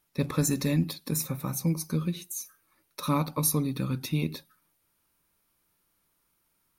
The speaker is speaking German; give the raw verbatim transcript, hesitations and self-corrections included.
Der Präsident des Verfassungsgerichts trat aus Solidarität